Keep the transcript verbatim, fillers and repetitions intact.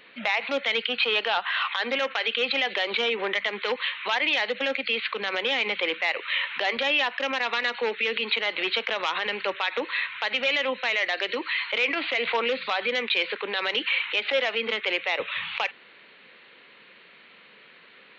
Bag ను తనిఖీ చేయగా అందులో పది కేజీల గంజాయి ఉండటంతో వారిని అదుపులోకి తీసుకున్నామని ఆయన తెలిపారు. గంజాయి అక్రమ రవాణాకు ఉపయోగించిన ద్విచక్ర వాహనంతో పాటు పదివేల రూపాయల నగదు, రెండు సెల్ ఫోన్లు స్వాధీనం చేసుకున్నామని ఎస్ఐ రవీంద్ర తెలిపారు.